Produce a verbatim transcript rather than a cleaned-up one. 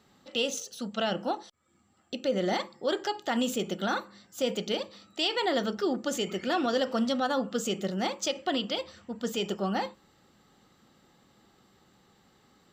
Taste சூப்பராக இருக்கும். இப்போ இதில் ஒரு கப் தண்ணி சேர்த்துக்கலாம். சேர்த்துட்டு தேவையான அளவுக்கு உப்பு சேர்த்துக்கலாம். முதல்ல கொஞ்சமாக தான் உப்பு சேர்த்துருந்தேன். செக் பண்ணிவிட்டு உப்பு சேர்த்துக்கோங்க.